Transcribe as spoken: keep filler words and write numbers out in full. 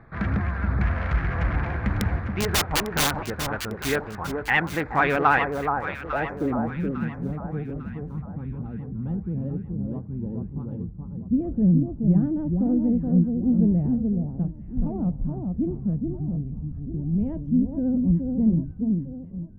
Dieser Podcast wird präsentiert von Amplify Your Life. Wir sind Jana Solveig und Uwe Lerch. Das Power Power Hintergrund für mehr Tiefe und Sinn.